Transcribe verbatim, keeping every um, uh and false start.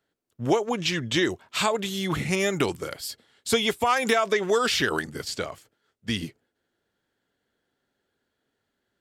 What would you do? How do you handle this? So you find out they were sharing this stuff. The